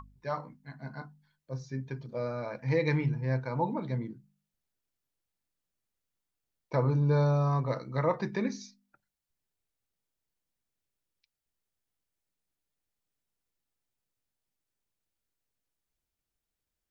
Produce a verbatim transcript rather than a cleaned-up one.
بتاع- بس انت بتبقى هي جميله، هي كمجمل جميله. طب ال- ج- جربت التنس؟